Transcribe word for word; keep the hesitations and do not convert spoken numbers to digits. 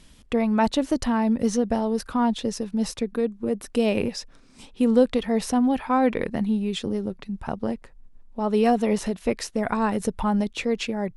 During much of the time, Isabel was conscious of Mister Goodwood's gaze. He looked at her somewhat harder than he usually looked in public, while the others had fixed their eyes upon the churchyard